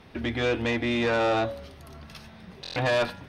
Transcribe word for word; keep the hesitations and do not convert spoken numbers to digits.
Should be good, maybe uh, two and a half,